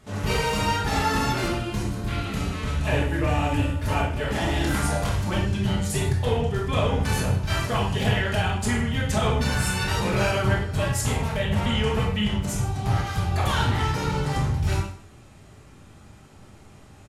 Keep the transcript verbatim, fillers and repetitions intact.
Everybody clap your hands when the music overflows. From your hair down to your toes. Let her rip, let's skip and feel the beat. Come on now.